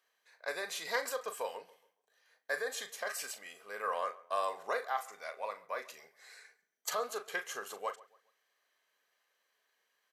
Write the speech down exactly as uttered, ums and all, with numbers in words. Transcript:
And then she hangs up the phone, and then she texts me later on, uh, right after that, while I'm biking, tons of pictures of what